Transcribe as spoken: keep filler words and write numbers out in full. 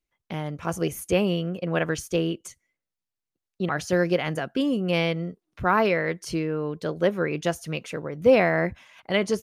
and possibly staying in whatever state, you know, our surrogate ends up being in prior to delivery, just to make sure we're there. And it just